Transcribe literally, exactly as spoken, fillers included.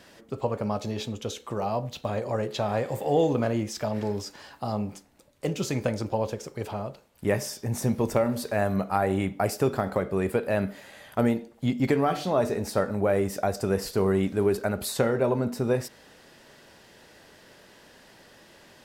The public imagination was just grabbed by R H I of all the many scandals and interesting things in politics that we've had. Yes, in simple terms, um, I, I still can't quite believe it. Um, I mean, you, you can rationalise it in certain ways as to this story. There was an absurd element to this.